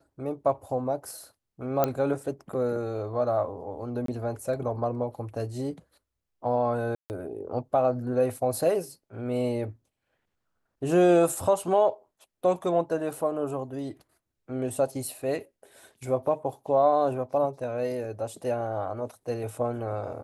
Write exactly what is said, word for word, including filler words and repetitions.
Même pas Pro Max, malgré le fait que, voilà, en deux mille vingt-cinq, normalement, comme tu as dit, on, euh, on parle de l'iPhone seize, mais je, franchement, tant que mon téléphone aujourd'hui me satisfait, je vois pas pourquoi, je vois pas l'intérêt euh, d'acheter un, un autre téléphone. euh,